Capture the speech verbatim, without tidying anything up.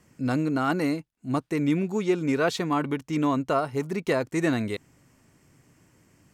ನಂಗ್ ನಾನೇ ಮತ್ತೆ ನಿಮ್ಗೂ ಎಲ್ಲ್ ನಿರಾಶೆ ಮಾಡ್ಬಿಡ್ತೀನೋ ಅಂತ ಹೆದ್ರಿಕೆ ಆಗ್ತಿದೆ ನಂಗೆ.